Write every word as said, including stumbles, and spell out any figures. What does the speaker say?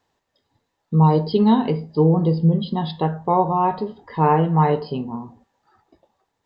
Meitinger ist Sohn des Münchner Stadtbaurates Karl Meitinger.